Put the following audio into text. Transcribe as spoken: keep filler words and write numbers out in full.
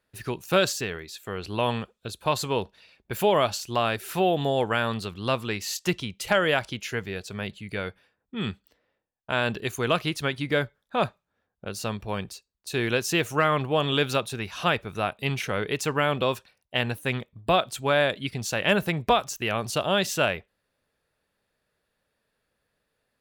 difficult first series for as long as possible. Before us lie four more rounds of lovely, sticky teriyaki trivia to make you go, hmm, and if we're lucky, to make you go, huh, at some point too. Let's see if round one lives up to the hype of that intro. It's a round of anything but, where you can say anything but the answer I say.